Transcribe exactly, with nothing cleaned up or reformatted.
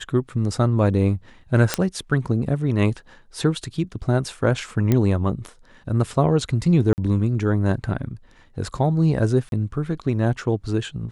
scooped from the sun by day, and a slight sprinkling every night serves to keep the plants fresh for nearly a month, and the flowers continue their blooming during that time, as calmly as if in perfectly natural positions.